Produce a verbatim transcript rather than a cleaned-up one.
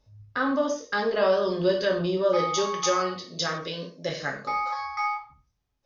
Ambos han grabado un dueto en vivo de Juke Joint Jumping de Hancock.